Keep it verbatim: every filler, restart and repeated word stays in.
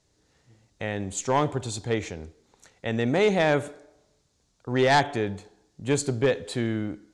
and strong participation. And they may have reacted just a bit to